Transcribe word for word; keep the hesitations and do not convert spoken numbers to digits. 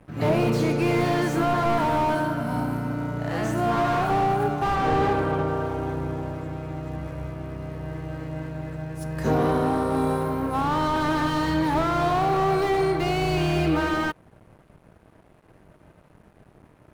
Nature gives love as love abounds. Come on home and be my